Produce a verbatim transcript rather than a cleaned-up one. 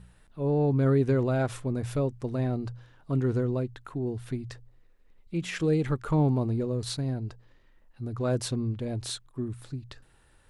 Oh, merry their laugh when they felt the land under their light, cool feet. Each laid her comb on the yellow sand, and the gladsome dance grew fleet.